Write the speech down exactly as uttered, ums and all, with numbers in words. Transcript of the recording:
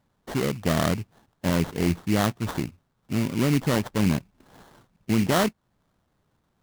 to God as a theocracy. Now, let me try to explain that. When God